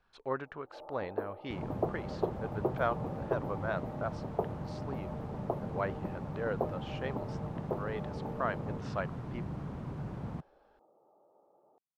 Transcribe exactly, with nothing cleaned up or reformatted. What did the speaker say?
was ordered to explain how he, a priest, had been found with the head of a man fastened to his sleeve, and why he had dared thus shamelessly to parade his crime in the sight of the people.